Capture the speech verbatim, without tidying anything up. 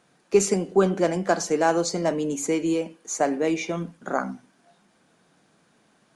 que se encuentran encarcelados en la miniserie Salvation Run.